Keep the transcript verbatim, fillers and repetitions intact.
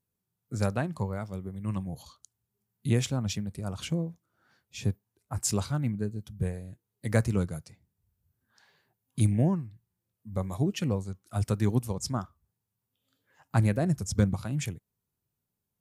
זה עדיין קורה, אבל במינון נמוך. יש לאנשים נטייה לחשוב שהצלחה נמדדת ב... הגעתי לא הגעתי. אימון במהות שלו זה על תדירות ועוצמה. אני עדיין אתעצבן בחיים שלי.